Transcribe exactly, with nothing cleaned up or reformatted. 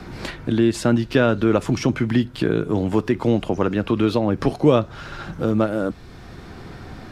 Les syndicats de la fonction publique ont voté contre, voilà bientôt deux ans. Et pourquoi euh,